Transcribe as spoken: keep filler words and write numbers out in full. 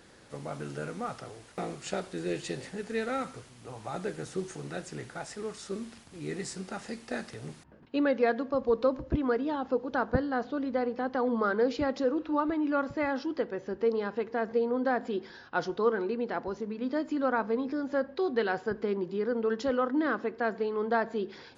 probabil dărâmată. La șaptezeci de centimetri era apă. Dovadă că sub fundațiile caselor sunt, ele sunt afectate. Nu? Imediat după potop, primăria a făcut apel la solidaritatea umană și a cerut oamenilor să-i ajute pe sătenii afectați de inundații. Ajutor în limita posibilităților a venit însă tot de la săteni, din rândul celor neafectați de inundații.